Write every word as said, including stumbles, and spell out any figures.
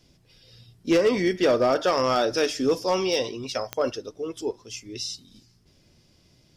言语表达障碍在许多方面影响患者的工作和学习。